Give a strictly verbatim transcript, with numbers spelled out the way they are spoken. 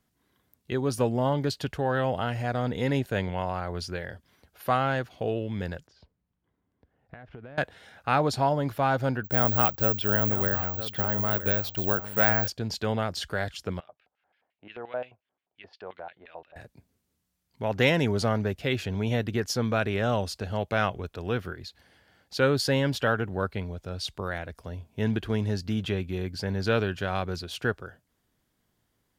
It was the longest tutorial I had on anything while I was there. Five whole minutes. After that, I was hauling five hundred pound hot tubs around the warehouse, trying my best to work fast and still not scratch them up. Either way, you still got yelled at. While Danny was on vacation, we had to get somebody else to help out with deliveries. So Sam started working with us sporadically, in between his D J gigs and his other job as a stripper.